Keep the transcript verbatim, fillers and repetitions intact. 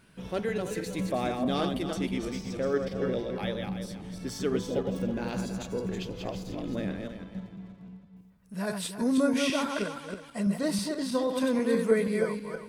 one hundred sixty-five non-contiguous territorial islands. This is a result of the mass expropriation of Palestinian land. That's Umar Shaka, and this is Alternative Radio.